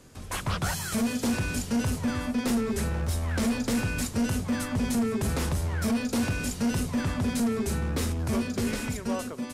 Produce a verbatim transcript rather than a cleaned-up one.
Good evening and welcome.